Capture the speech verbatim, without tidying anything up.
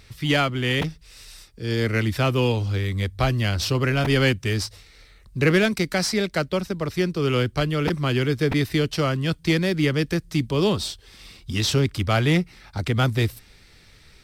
fiable eh, realizado en España sobre la diabetes revelan que casi el catorce por ciento de los españoles mayores de dieciocho años tiene diabetes tipo dos y eso equivale a que más de